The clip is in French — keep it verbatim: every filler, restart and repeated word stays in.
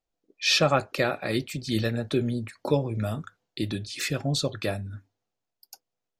Charaka a étudié l'anatomie du corps humain et de différents organes.